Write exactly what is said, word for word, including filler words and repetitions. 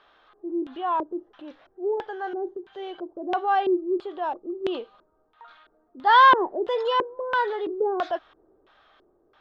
Ребятушки, вот она наша тыковка. Давай, иди сюда, иди. Да, это не обман, ребята.